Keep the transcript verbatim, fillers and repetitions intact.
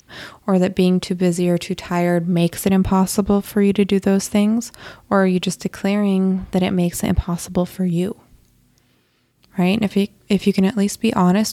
or that being too busy or too tired makes it impossible for you to do those things? Or are you just declaring that it makes it impossible for you? Right? And if you, if you can at least be honest